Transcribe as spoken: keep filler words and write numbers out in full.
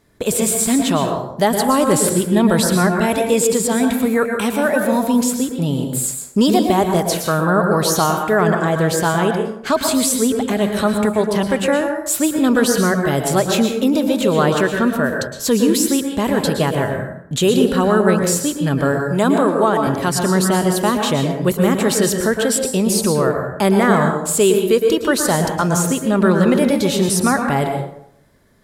is essential. That's why the Sleep Number Smart Bed is designed for your ever-evolving sleep needs. Need a bed that's firmer or softer on either side? Helps you sleep at a comfortable temperature? Sleep Number Smart Beds let you individualize your comfort, so you sleep better together. J D Power ranks Sleep Number number one in customer satisfaction with mattresses purchased in-store. And now, save fifty percent on the Sleep Number Limited Edition Smart Bed